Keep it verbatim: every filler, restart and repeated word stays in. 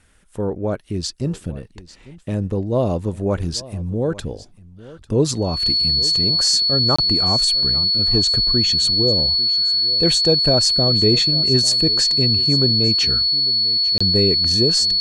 for what is infinite and the love of what is immortal, those lofty instincts are not the offspring of his capricious will. Their steadfast foundation is fixed in human nature, and they exist